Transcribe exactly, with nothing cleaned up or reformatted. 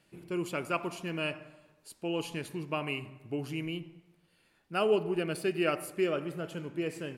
ktorú však započneme spoločne službami Božími. Na úvod budeme sedieť spievať vyznačenú pieseň